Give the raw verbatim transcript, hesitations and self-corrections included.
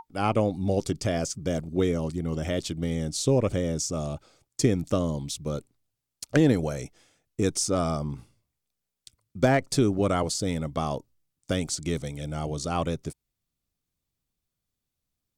I don't multitask that well. You know, the Hatchet Man sort of has uh, ten thumbs. But anyway, it's um, back to what I was saying about Thanksgiving. And I was out at the